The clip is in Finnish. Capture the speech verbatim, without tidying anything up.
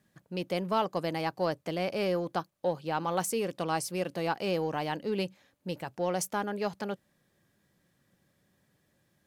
Miten Valko-Venäjä koettelee E U:ta ohjaamalla siirtolaisvirtoja E U-rajan yli, mikä puolestaan on johtanut